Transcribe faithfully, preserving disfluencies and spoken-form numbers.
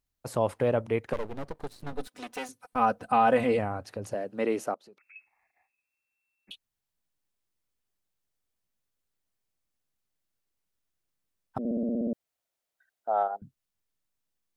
Software update करोगे ना तो कुछ ना कुछ ग्लिचेस आ, आ रहे हैं आजकल शायद मेरे हिसाब से। हाँ।